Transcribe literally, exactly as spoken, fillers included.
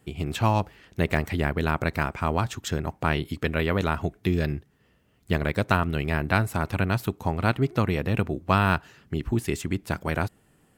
เห็นชอบในการขยายเวลาประกาศภาวะฉุกเฉินออกไปอีกเป็นระยะเวลาหกเดือนอย่างไรก็ตามหน่วยงานด้านสาธารณสุขของรัฐวิกตอเรียได้ระบุว่ามีผู้เสียชีวิตจากไวรัส